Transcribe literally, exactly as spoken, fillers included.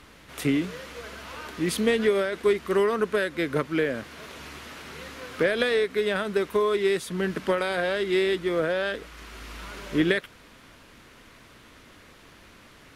थी। इसमें जो है कोई करोड़ों रुपए के घपले हैं। पहले एक यहाँ देखो ये सीमेंट पड़ा है, ये जो है इलेक्ट